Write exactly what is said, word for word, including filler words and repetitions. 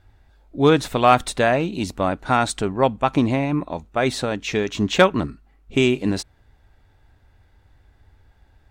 Words for Life today is by Pastor Rob Buckingham of Bayside Church in Cheltenham, here in the